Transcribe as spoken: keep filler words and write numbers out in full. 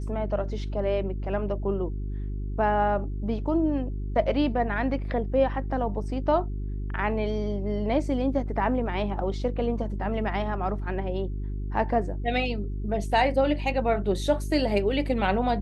تسمعي طراطيش كلام الكلام ده كله. فبيكون تقريبا عندك خلفية حتى لو بسيطة عن الناس اللي انت هتتعاملي معاها او الشركة اللي انت هتتعاملي معاها معروف عنها ايه، هكذا. تمام، بس عايزه اقول لك حاجه برضو، الشخص اللي هيقول لك المعلومه